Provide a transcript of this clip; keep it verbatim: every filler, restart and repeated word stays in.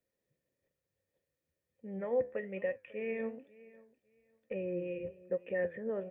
No, pues mira que eh, lo que hacen los